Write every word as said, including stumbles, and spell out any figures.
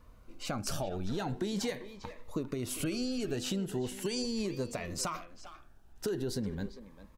像草一样卑贱，会被随意的清除，随意的斩杀。这就是你们